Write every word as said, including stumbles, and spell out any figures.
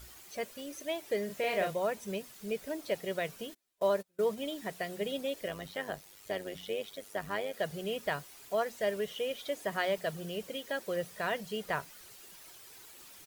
छत्तीसवें Filmfare awards में मिथुन चक्रवर्ती और रोहिणी हट्टंगडी ने क्रमशः सर्वश्रेष्ठ सहायक अभिनेता और सर्वश्रेष्ठ सहायक अभिनेत्री का पुरस्कार जीता।